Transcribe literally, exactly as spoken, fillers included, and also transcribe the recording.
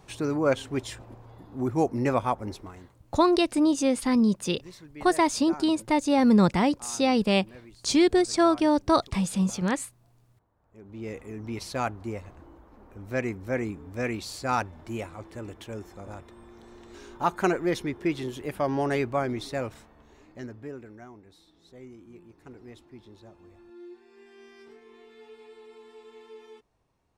今月にじゅうさんにち、コザ新金スタジアムのだいいち試合で中部商業と対戦します。Very, very, very sad day, I'll tell the truth for that. I cannot race me pigeons if I'm on here by myself in the building round us. Say you, you cannot race pigeons that way.